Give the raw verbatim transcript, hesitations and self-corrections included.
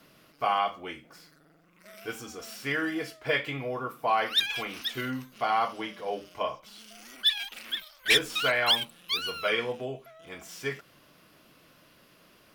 five weeks. This is a serious pecking order fight between two five-week-old pups. This sound is available in six